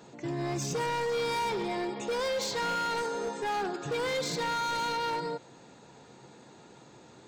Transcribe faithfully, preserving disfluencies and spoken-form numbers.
歌向月亮天上，走天上。